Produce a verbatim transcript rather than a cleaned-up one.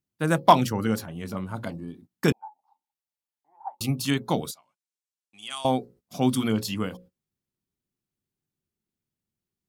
但在棒球这个产业上面，他感觉更难，因为他已经机会够少了，你要 hold 住那个机会。